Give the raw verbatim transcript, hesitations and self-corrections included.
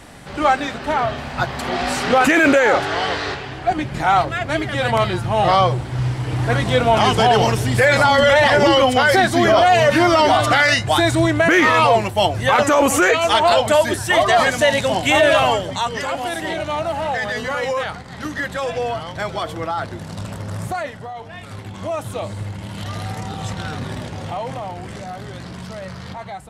Do I need to call? I told you. Get in there. Let me call. Let me get him on his home. Oh. Let me get him on his home. They want to see Since we married. Get on tape. Since we married. On the phone. October sixth. October sixth. That's what said they gonna get it on. I'm gonna get him on the home. And then you know what? You get your boy and watch what I do. Say, bro. What's up? Hold on. We out here at the track. I got some.